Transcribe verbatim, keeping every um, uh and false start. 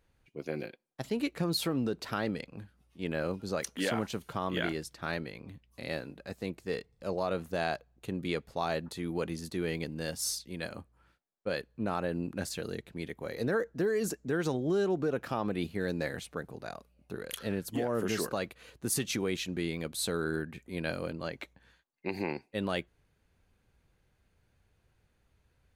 within it. I think it comes from the timing, you know, because like yeah. so much of comedy yeah. is timing. And I think that a lot of that can be applied to what he's doing in this, you know, but not in necessarily a comedic way. And there, there is, there's a little bit of comedy here and there sprinkled out through it. And it's more yeah, of just sure. like the situation being absurd, you know, and like, mm-hmm. and like,